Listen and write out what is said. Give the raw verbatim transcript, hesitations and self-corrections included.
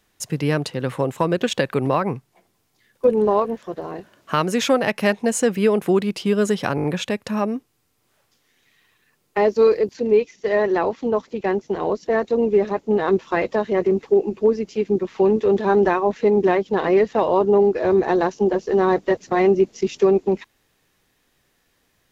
S P D am Telefon. Frau Mittelstädt, guten Morgen. Guten Morgen, Frau Dahl. Haben Sie schon Erkenntnisse, wie und wo die Tiere sich angesteckt haben? Also äh, zunächst äh, laufen noch die ganzen Auswertungen. Wir hatten am Freitag ja den po- positiven Befund und haben daraufhin gleich eine Eilverordnung ähm, erlassen, dass innerhalb der zweiundsiebzig Stunden